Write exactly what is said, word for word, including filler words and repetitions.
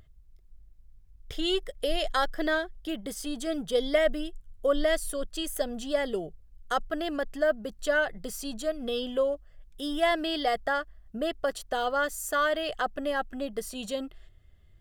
ठीक एह् आखना कि डिसिजन जेल्लै बी ओल्लै सोची समझियै लो अपने मतलब बिच्चा डिसिजन नेईं लो इ'यै में लैता में पछतावा सारे अपने अपने डिसिजन